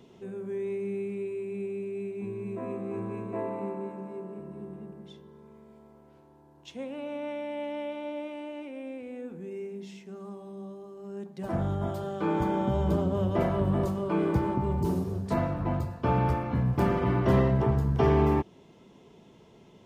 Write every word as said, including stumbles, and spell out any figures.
Cherish your doubt.